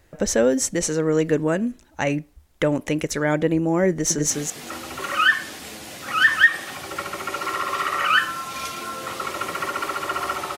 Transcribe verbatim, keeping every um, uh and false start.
episodes. This is a really good one. I don't think it's around anymore. This is... This is